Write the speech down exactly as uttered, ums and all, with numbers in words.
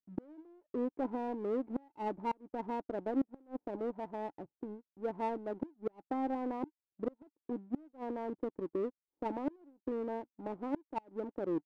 एकः मेध आधारितः प्रबन्धनसमूहः अस्ति यः लघुव्यापाराणां बृहत् उद्योगानां च कृते समानरूपेण महान् कार्यं करोति।